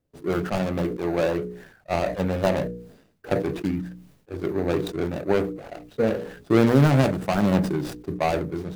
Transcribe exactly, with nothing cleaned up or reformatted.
they're trying to make their way, uh, and they haven't cut their teeth as it relates to their net worth, perhaps. Right. So they may not have the finances to buy the business